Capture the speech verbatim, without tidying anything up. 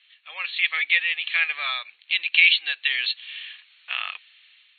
I want to see if I get any kind of uh, indication that there's uh,